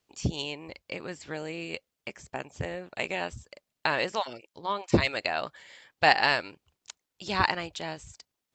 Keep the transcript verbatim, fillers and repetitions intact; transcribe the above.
teen, it was really expensive, I guess. Uh, it was a long, long time ago. But um, yeah, and I just